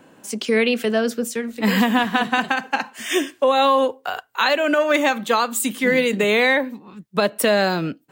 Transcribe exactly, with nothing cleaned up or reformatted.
security for those with certification? Well, I don't know. We have job security there, but um,